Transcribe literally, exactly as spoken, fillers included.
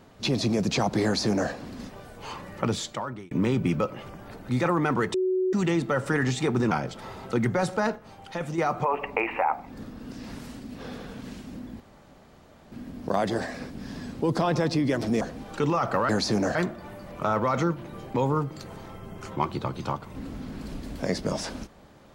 Chance you can get the chopper here sooner. At a Stargate, maybe, but you gotta remember it took two days by freighter just to get within eyes. So your best bet, head for the outpost ASAP. Roger. We'll contact you again from the air. Good luck, all right? Here sooner. Right. Uh, Roger, over. Monkey talkie talk. Thanks, Mills.